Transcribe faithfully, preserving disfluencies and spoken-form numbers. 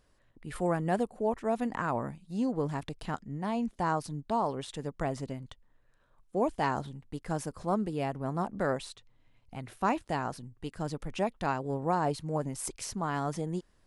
Before another quarter of an hour, you will have to count nine thousand dollars to the president, four thousand dollars because the Columbiad will not burst, and five thousand dollars because a projectile will rise more than six miles in the